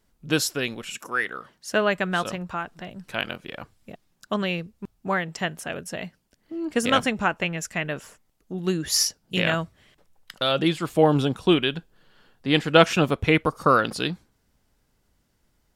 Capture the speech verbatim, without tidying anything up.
this thing, which is greater. So like a melting so, pot thing. Kind of, yeah. Yeah. Only more intense, I would say. Because the yeah. melting pot thing is kind of loose, you yeah. know? Uh, these reforms included the introduction of a paper currency,